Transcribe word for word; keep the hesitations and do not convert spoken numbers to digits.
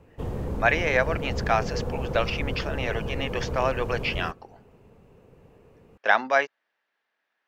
Marie Javornická se spolu s dalšími členy rodiny dostala do vlečňáku. Tramvaj